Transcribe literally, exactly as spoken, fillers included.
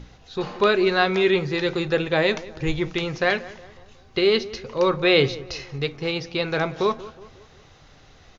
Super इनामी rings, ये देखो इधर लिखा है फ्री गिफ्ट इनसाइड टेस्ट और बेस्ट। देखते हैं इसके अंदर हमको